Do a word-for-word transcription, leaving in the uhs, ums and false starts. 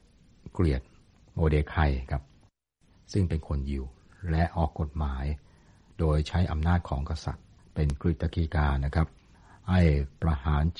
เกลียดโมเดไคครับซึ่งเป็นคนยิวและออกกฎหมายโดยใช้อำนาจของกษัตริย์เป็นกฤตฎีกานะครับให้ประหาร